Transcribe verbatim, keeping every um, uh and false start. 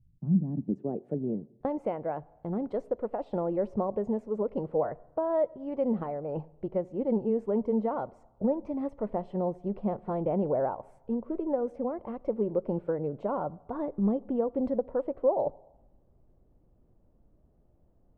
Find out if it's right for you. I'm Sandra, and I'm just the professional your small business was looking for. But you didn't hire me because you didn't use LinkedIn Jobs. LinkedIn has professionals you can't find anywhere else, including those who aren't actively looking for a new job, but might be open to the perfect role.